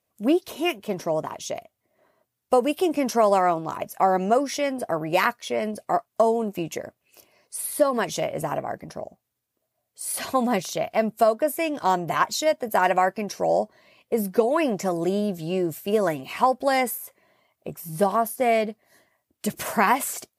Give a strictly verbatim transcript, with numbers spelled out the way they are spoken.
We can't control that shit. But we can control our own lives, our emotions, our reactions, our own future. So much shit is out of our control. So much shit. And focusing on that shit that's out of our control is going to leave you feeling helpless, exhausted, depressed,